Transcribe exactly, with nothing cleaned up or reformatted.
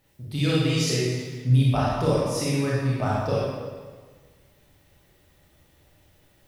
Dios dice, mi pastor, si no es mi pastor.